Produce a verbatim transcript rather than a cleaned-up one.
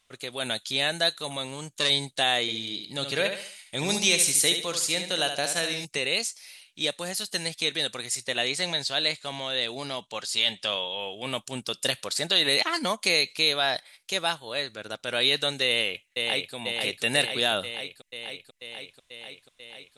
Porque bueno, aquí anda como en un treinta y, no quiero ver, en un dieciséis por ciento la tasa de interés. Y ya pues esos tenés que ir viendo, porque si te la dicen mensual es como de uno por ciento o uno punto tres por ciento y le dices, ah, no, que, que, va, que bajo es, ¿verdad? Pero ahí es donde hay como que tener cuidado.